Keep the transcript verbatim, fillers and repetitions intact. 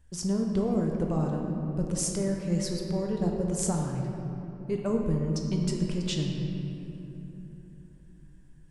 There was no door at the bottom, but the staircase was boarded up at the side. It opened into the kitchen.